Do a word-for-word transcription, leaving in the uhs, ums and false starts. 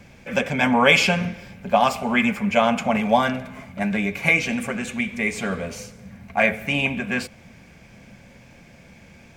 The commemoration, the gospel reading from John twenty-one, and the occasion for this weekday service. I have themed this